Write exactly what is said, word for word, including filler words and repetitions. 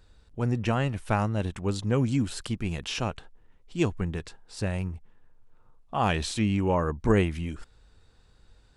When the giant found that it was no use keeping it shut, he opened it, saying, "I see you are a brave youth.